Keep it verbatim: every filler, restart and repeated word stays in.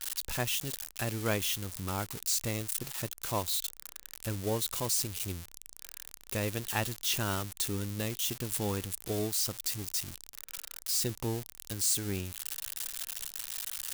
His passionate adoration of Margaret Stanford had cost, and was costing him, gave an added charm to a nature devoid of all subtlety, simple and serene.